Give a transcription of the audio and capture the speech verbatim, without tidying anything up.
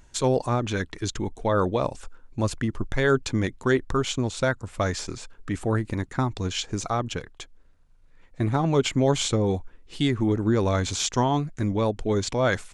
sole object is to acquire wealth, must be prepared to make great personal sacrifices before he can accomplish his object. And how much more so he who would realize a strong and well-poised life.